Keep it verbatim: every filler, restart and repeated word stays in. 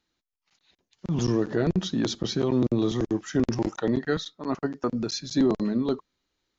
Els huracans, i especialment les erupcions volcàniques, han afectat decisivament l'economia.